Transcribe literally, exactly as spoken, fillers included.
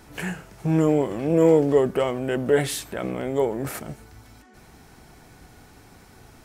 Nå, något av det bästa med golfen.